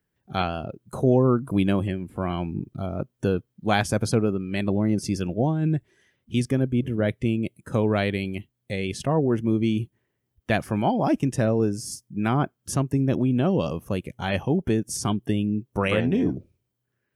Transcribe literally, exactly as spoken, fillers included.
Uh, Korg, we know him from uh, the last episode of The Mandalorian Season one. He's going to be directing, co-writing a Star Wars movie that, from all I can tell, is not something that we know of. Like, I hope it's something brand, brand new. new.